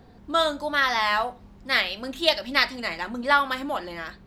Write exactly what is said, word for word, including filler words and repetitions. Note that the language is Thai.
มึงกูมาแล้วไหนมึงเคลียร์กับพี่นัทถึงไหนแล้วมึงเล่ามาให้หมดเลยนะ